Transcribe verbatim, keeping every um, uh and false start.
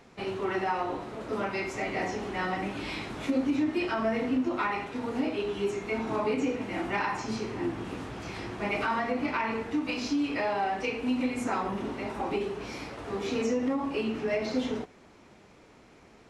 করে দাও, তোমার ওয়েবসাইট আছে কিনা, মানে সত্যি সত্যি আমাদের কিন্তু আরেকটু বোধহয় এগিয়ে যেতে হবে যেখানে আমরা আছি সেখান থেকে, মানে আমাদেরকে আরেকটু বেশি টেকনিক্যালি সাউন্ড হতে হবে। তো সেই জন্য এই প্রয়াসটা